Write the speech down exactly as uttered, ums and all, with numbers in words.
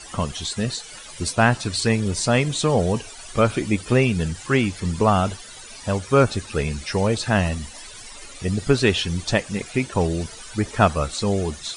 consciousness was that of seeing the same sword, perfectly clean and free from blood, held vertically in Troy's hand, in the position technically called recover swords.